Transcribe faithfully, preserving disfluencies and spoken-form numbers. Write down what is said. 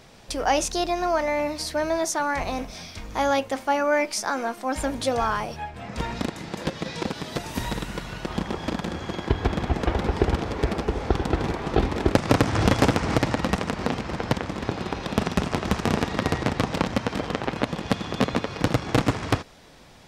To ice skate in the winter, swim in the summer, and I like the fireworks on the fourth of July.